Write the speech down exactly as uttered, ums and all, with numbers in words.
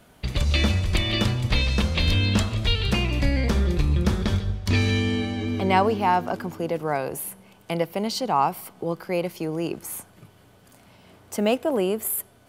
And now we have a completed rose. And to finish it off, we'll create a few leaves. To make the leaves,